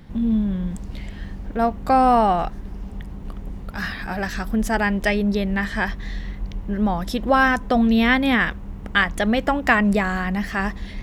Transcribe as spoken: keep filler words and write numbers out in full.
อืมแล้วก็อ่ะเอาละค่ะคุณสรัญใจเย็นๆนะคะหมอคิดว่าตรงเนี้ยเนี่ยอาจจะไม่ต้องการยานะคะ